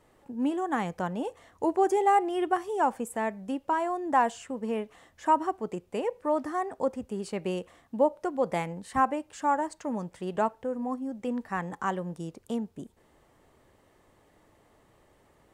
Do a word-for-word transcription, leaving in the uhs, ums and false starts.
মিলনায়তনে উপজেলা নির্বাহী অফিসার দীপায়ন দাস শুভের সভাপতিত্বে প্রধান অতিথি হিসেবে বক্তব্য দেন সাবেক স্বরাষ্ট্রমন্ত্রী ডক্টর মহিউদ্দিন খান আলমগীর এমপি।